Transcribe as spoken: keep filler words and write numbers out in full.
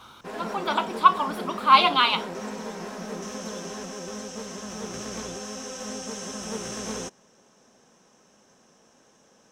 แล้วคุณจะรับผิดชอบความรู้สึกลูกค้ายังไงอ่ะ